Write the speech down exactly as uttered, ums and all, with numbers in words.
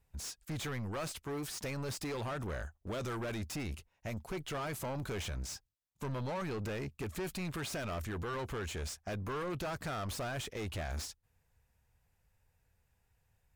featuring rust-proof stainless steel hardware, weather-ready teak, and quick-dry foam cushions. For Memorial Day, get fifteen percent off your Burrow purchase at burrow dot com slash A cast.